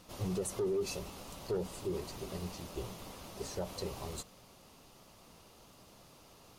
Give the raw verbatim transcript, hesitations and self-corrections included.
In desperation, Thor flew into the energy beam, disrupting Onslaught.